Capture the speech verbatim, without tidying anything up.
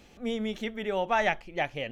มีมีคลิปวิดีโอป่ะอยากอยากเห็น